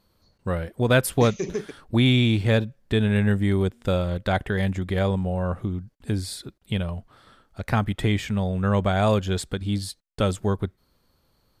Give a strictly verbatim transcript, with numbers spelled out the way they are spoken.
Right. Well, that's what we had did an interview with uh, Doctor Andrew Gallimore, who is, you know, a computational neurobiologist, but he's does work with